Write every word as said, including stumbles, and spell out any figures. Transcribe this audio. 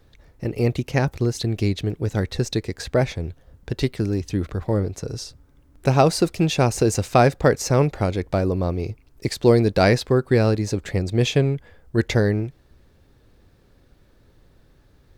an anti-capitalist engagement with artistic expression, particularly through performances. The House of Kinshasa is a five-part sound project by Lomami, exploring the diasporic realities of transmission, return,